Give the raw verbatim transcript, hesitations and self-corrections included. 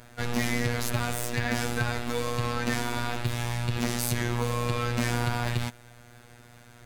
Надеюсь, нас не догонят. И сегодня